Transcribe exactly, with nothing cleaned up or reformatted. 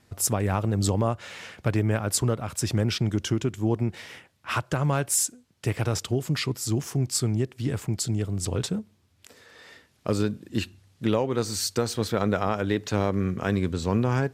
zwei Jahren im Sommer, bei dem mehr als hundertachtzig Menschen getötet wurden. Hat damals der Katastrophenschutz so funktioniert, wie er funktionieren sollte? Also ich glaube, das ist das, was wir an der Ahr erlebt haben, einige Besonderheiten.